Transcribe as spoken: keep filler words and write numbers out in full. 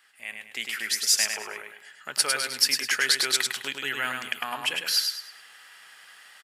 and decrease the sample rate. Right, so as you can see, the trace goes completely around the objects.